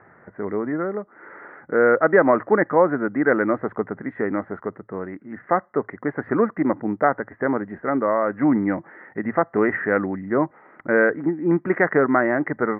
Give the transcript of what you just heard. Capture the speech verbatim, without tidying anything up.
se volevo dirvelo. Eh, abbiamo alcune cose da dire alle nostre ascoltatrici e ai nostri ascoltatori. Il fatto che questa sia l'ultima puntata che stiamo registrando a giugno e di fatto esce a luglio eh, implica che ormai anche per